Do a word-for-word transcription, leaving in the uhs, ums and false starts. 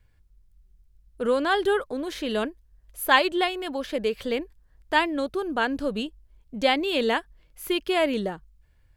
রোনাল্ডোর অনুশীলন সাইডলাইনে বসে দেখলেন তাঁর নতুন বান্ধবী ড্যানিয়েলা সিকেয়ারিলা